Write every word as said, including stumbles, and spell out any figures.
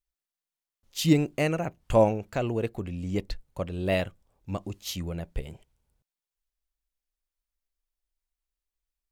Chieng' en ratong' kaluwore kod liet kod ler ma ochiwo ne piny.